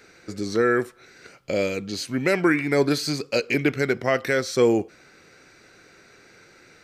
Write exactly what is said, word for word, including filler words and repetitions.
deserve. Uh, just remember, you know, this is an independent podcast, so